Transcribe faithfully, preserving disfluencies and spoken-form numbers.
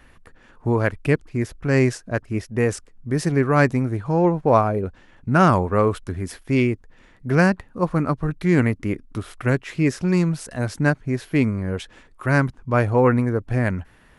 who had kept his place at his desk, busily writing the whole while, now rose to his feet, glad of an opportunity to stretch his limbs and snap his fingers, cramped by holding the pen.